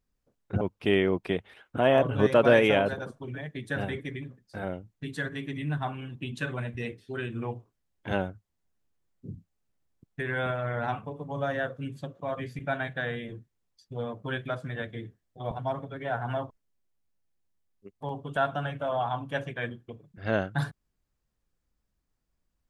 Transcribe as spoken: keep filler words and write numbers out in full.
Okay okay. हाँ यार, और एक होता बार था ऐसा हो यार। गया था स्कूल में, टीचर्स हाँ डे के दिन। हाँ टीचर डे के दिन हम टीचर बने थे पूरे लोग। हाँ फिर अ, हमको तो बोला यार तुम सबको अभी सिखाना है क्या है, तो पूरे क्लास में जाके, तो हमारे को तो क्या, हमारे को कुछ आता नहीं, तो हम क्या सिखाए उसको। हाँ